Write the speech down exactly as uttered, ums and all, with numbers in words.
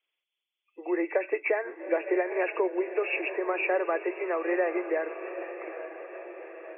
Gure ikastetxean, gaztelaniazko Windows sistema zahar batekin aurrera egin behar.